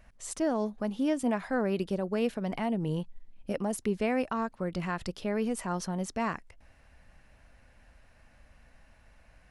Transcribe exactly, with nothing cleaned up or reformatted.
Still, when he is in a hurry to get away from an enemy, it must be very awkward to have to carry his house on his back.